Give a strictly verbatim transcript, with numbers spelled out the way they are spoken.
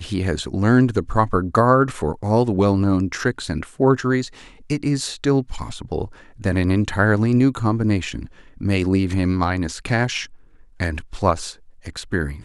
he has learned the proper guard for all the well-known tricks and forgeries, it is still possible that an entirely new combination may leave him minus cash and plus experience.